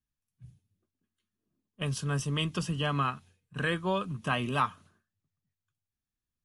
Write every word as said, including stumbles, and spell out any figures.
En su nacimiento se llama Rego Dailah.